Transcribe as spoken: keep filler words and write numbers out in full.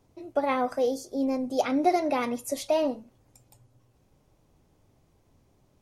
Brauche ich Ihnen die anderen gar nicht zu stellen.